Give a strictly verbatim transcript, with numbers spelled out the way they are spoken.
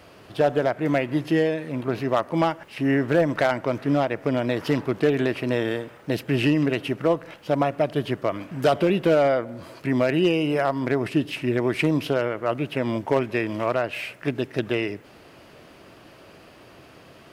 Cea de la prima ediție, inclusiv acum, și vrem ca în continuare, până ne țin puterile și ne, ne sprijinim reciproc, să mai participăm. Datorită primăriei am reușit și reușim să aducem un col din oraș cât de cât de